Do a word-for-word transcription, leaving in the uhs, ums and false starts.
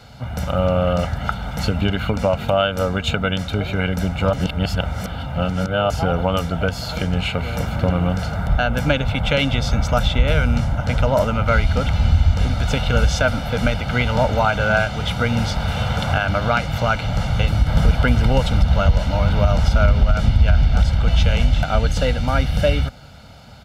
Uh, it's a beautiful par five, uh, reachable in two if you hit a good drive. Yes, yeah. And yeah, it's uh, one of the best finish of, of tournament. Uh, they've made a few changes since last year, and I think a lot of them are very good. In particular, the seventh, they've made the green a lot wider there, which brings um, a right flag in, which brings the water into play a lot more as well. So um, yeah, that's a good change. I would say that my favourite